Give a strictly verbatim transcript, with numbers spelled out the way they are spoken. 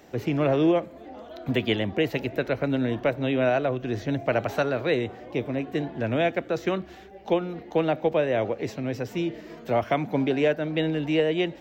Vecinos la duda de que la empresa que está trabajando en el bypass no iba a dar las autorizaciones para pasar las redes que conecten la nueva captación con, con la copa de agua. Eso no es así. Trabajamos con Vialidad también en el día de ayer